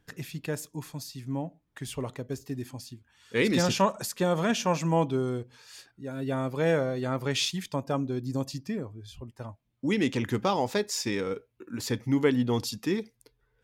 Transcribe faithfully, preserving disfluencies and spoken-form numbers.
efficaces offensivement que sur leur capacité défensive. Oui, ce, qui est un cha- ce qui est un vrai changement de... Il y a, y a un vrai, euh, y a un vrai shift en termes de, d'identité euh, sur le terrain. Oui, mais quelque part, en fait, c'est, euh, cette nouvelle identité,